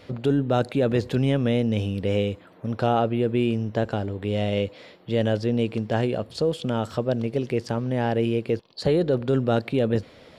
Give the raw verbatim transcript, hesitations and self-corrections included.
अब्दुल बाकी अब इस दुनिया में नहीं रहे, उनका अभी अभी इंतकाल हो गया है। यह नाज़रीन एक इंतहाई अफसोसनाक ख़बर निकल के सामने आ रही है कि सैयद अब्दुल बाकी अब